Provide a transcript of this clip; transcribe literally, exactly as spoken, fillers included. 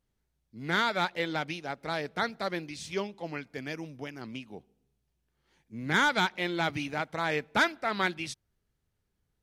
Nada en la vida trae tanta bendición como el tener un buen amigo. Nada en la vida trae tanta maldición.